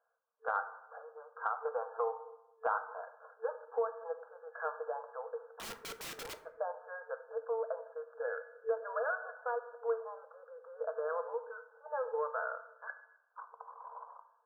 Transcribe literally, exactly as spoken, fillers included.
Confidential dot net. This portion of T V Confidential is exclusive to offenses of Biffle and Fisker. There's a rare site splitting D V D available through Kino Lorber.